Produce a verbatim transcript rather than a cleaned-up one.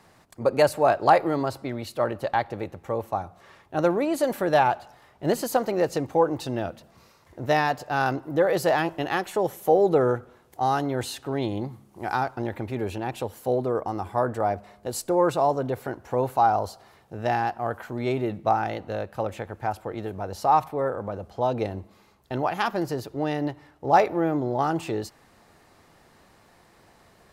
But guess what? Lightroom must be restarted to activate the profile. Now the reason for that, and this is something that's important to note, that um, there is a, an actual folder on your screen, on your computer, there's an actual folder on the hard drive that stores all the different profiles that are created by the Color Checker Passport, either by the software or by the plugin. And what happens is when Lightroom launches,